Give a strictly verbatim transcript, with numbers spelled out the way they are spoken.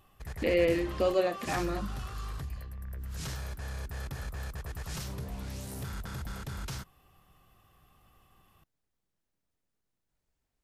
el, toda la trama.